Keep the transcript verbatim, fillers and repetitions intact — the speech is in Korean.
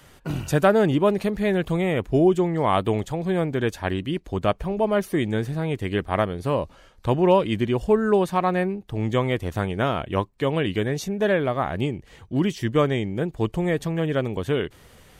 재단은 이번 캠페인을 통해 보호종료 아동 청소년들의 자립이 보다 평범할 수 있는 세상이 되길 바라면서 더불어 이들이 홀로 살아낸 동정의 대상이나 역경을 이겨낸 신데렐라가 아닌 우리 주변에 있는 보통의 청년이라는 것을